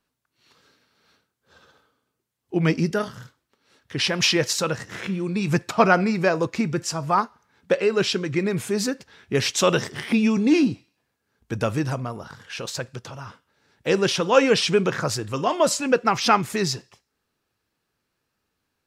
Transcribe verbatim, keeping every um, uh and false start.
ומאידך, כשם שיש צורך חיוני ותורני ואלוקי בצבא, באלה שמגינים פיזית, יש צורך חיוני בדוד המלך שעוסק בתורה. אלה שלא יושבים בחזית ולא מוסרים את נפשם פיזית,